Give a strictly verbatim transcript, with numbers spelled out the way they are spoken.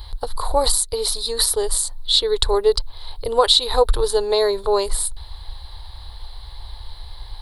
"Of course it is useless," she retorted, in what she hoped was a merry voice.